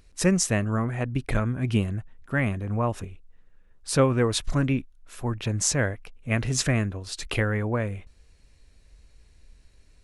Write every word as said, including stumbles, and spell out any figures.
Since then, Rome had become again grand and wealthy, so there was plenty for Genseric and his Vandals to carry away.